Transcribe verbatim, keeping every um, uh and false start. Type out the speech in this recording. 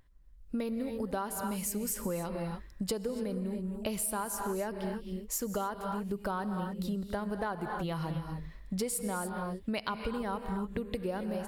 ਮੈਨੂੰ ਉਦਾਸ ਮਹਿਸੂਸ ਹੋਇਆ ਜਦੋਂ ਮੈਨੂੰ ਅਹਿਸਾਸ ਹੋਇਆ ਕਿ ਸੁਗਾਤ ਦੀ ਦੁਕਾਨ ਨੇ ਕੀਮਤਾਂ ਵਧਾ ਦਿੱਤੀਆਂ ਹਨ, ਜਿਸ ਨਾਲ ਮੈਂ ਆਪਣੇ ਆਪ ਨੂੰ ਟੁੱਟ ਗਿਆ ਮਹਿਸੂਸ